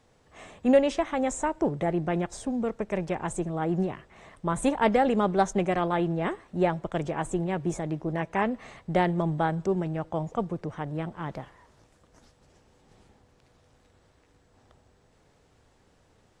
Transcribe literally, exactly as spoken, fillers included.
Indonesia hanya satu dari banyak sumber pekerja asing lainnya. Masih ada lima belas negara lainnya yang pekerja asingnya bisa digunakan dan membantu menyokong kebutuhan yang ada.